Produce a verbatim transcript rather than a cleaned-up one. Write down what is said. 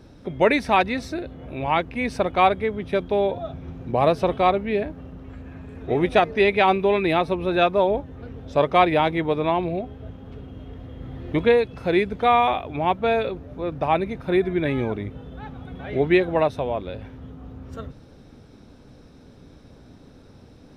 तो बड़ी साजिश वहाँ की सरकार के पीछे तो भारत सरकार भी है, वो भी चाहती है कि आंदोलन यहाँ सबसे ज़्यादा हो, सरकार यहाँ की बदनाम हो, क्योंकि खरीद का वहाँ पे धान की खरीद भी नहीं हो रही, वो भी एक बड़ा सवाल है।